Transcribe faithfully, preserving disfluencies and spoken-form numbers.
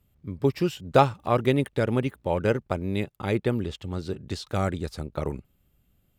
بہٕ چھس داہ آرگینِک ٹٔرمٔرک پوڈر پنِنہِ آیٹم لسٹہٕ منٛز ڈسکارڑ یژھان کرُن